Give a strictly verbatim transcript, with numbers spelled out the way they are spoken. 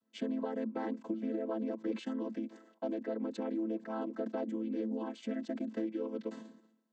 શનિવારે બેંક ખુલ્લી રહેવાની અપેક્ષા નહોતી અને કર્મચારીઓને કામ કરતા જોઈને હું આશ્ચર્યચકિત થઈ ગયો હતો.